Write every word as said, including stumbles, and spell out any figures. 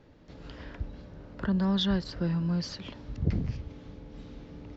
продолжай свою мысль